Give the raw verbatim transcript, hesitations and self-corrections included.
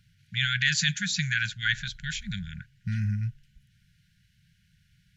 You know, it is interesting that his wife is pushing him on it. Mm-hmm.